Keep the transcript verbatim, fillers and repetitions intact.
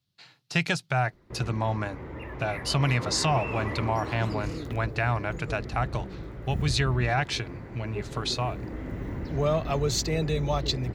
Take us back to the moment that so many of us saw when Damar Hamlin went down after that tackle. What was your reaction when you first saw it? Well, I was standing watching the